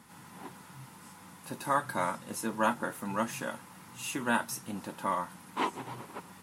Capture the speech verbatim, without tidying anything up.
Tatarka is a rapper from Russia. She raps in Tatar.